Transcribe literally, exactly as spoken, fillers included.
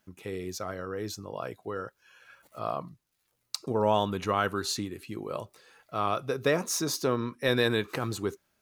K As, I R As, and the like, where um, we're all in the driver's seat, if you will. Uh, that that system, and then it comes with